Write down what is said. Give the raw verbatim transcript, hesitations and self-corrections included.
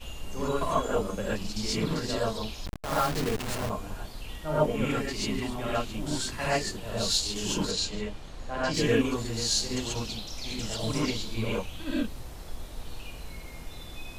就会放在我们的节目介绍中。当然，这个也不是很好看。那我们有这些标记，故事开始还有结束的时间，大家记得利用这些时间缩进去重复练习应用。